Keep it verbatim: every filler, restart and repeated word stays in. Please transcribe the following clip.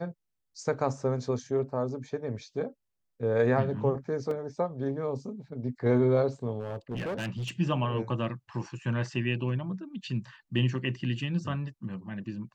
sırt kasların çalışıyor tarzı bir şey demişti. Ee, Hı yani hı. Corey Payne oynamışsan bilgin olsun. Dikkat edersin o Ya muhabbete. ben hiçbir zaman o Evet. kadar profesyonel seviyede oynamadığım için beni çok etkileyeceğini zannetmiyorum. Hani bizim